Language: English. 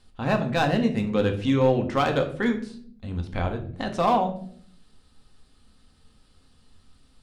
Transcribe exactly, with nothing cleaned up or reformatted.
I haven't got anything but a few old dried up fruits, Amos pouted. That's all.